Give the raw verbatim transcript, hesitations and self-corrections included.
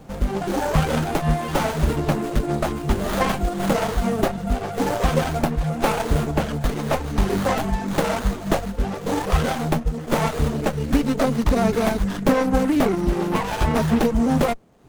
Don't worry, but we don't move up.